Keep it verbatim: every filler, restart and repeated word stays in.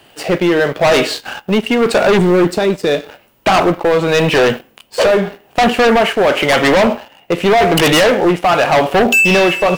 tibia in place, and if you were to over rotate it, that would cause an injury. So thanks very much for watching, everyone. If you liked the video or you found it helpful, you know which button